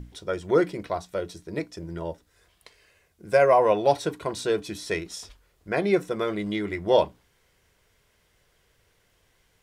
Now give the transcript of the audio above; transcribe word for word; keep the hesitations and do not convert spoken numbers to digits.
to those working class voters, the nicked in the North, there are a lot of Conservative seats, many of them only newly won,